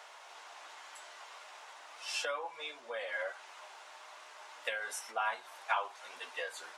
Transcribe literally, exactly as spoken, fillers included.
Show me where there is life out in the desert.